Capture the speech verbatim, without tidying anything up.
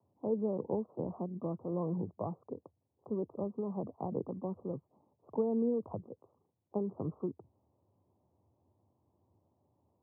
Hojo also had brought along his basket, to which Ozma had added a bottle of square meal tablets and some fruit.